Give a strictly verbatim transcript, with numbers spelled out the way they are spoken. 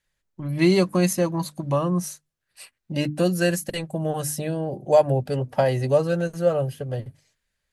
Vi, eu conheci alguns cubanos e todos eles têm em comum assim o, o amor pelo país, igual os venezuelanos também.